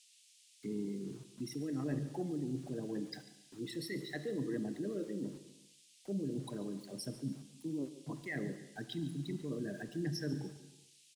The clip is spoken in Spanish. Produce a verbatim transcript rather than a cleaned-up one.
eh, dice, bueno, a ver, ¿cómo le busco la vuelta? Porque yo sé, ya tengo un problema, el problema lo tengo. ¿Cómo le busco la vuelta? O sea, ¿cómo, cómo, ¿qué hago? ¿A quién, ¿Con quién puedo hablar? ¿A quién me acerco?